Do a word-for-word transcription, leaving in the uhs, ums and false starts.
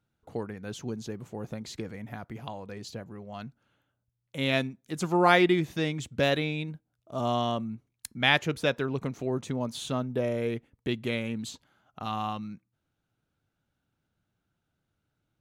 recording this Wednesday before Thanksgiving. Happy holidays to everyone. And it's a variety of things, betting, um, matchups that they're looking forward to on Sunday, big games. Um,